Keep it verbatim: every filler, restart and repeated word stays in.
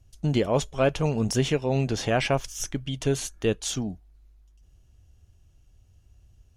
die Ausbreitung und Sicherung des Herrschaftsgebietes der Zhou.